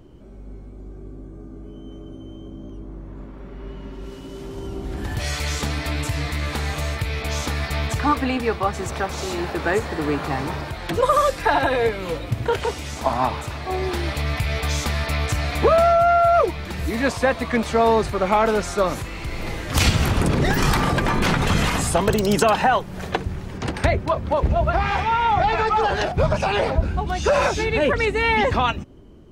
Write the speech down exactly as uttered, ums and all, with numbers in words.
Can't believe your boss is trusting you with the boat for the weekend. Marco! Oh. Woo! You just set the controls for the heart of the sun. Somebody needs our help. Hey, whoa, whoa, whoa, whoa! Oh, oh my God! It's bleeding from his ears! He can't